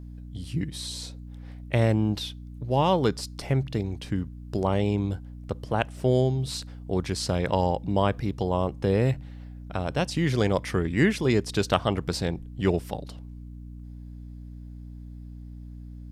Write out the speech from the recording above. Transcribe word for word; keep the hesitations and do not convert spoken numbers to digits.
use. And while it's tempting to blame the platforms or just say, oh, my people aren't there, uh, that's usually not true. Usually it's just one hundred percent your fault.